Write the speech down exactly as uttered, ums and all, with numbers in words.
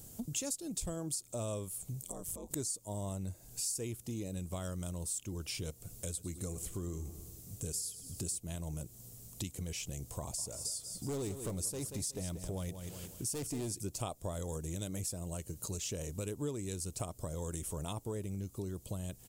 Just in terms of our focus on safety and environmental stewardship as we go through this dismantlement decommissioning process. Really, from a safety standpoint, safety is the top priority, and that may sound like a cliche, but it really is a top priority for an operating nuclear plant